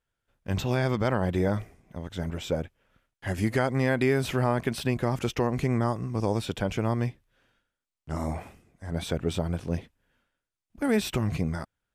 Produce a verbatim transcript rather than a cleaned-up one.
Until I have a better idea, Alexandra said. Have you got any ideas for how I can sneak off to Storm King Mountain with all this attention on me? No, Anna said resignedly. Where is Storm King Mountain?